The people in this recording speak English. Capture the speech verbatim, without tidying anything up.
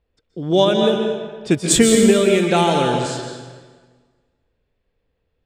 One to two million dollars.